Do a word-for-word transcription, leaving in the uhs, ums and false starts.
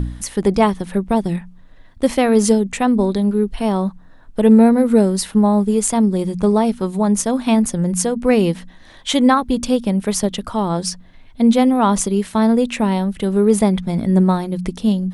for the death of her brother. The fair Isolde trembled and grew pale, but a murmur rose from all the assembly that the life of one so handsome and so brave should not be taken for such a cause, and generosity finally triumphed over resentment in the mind of the king.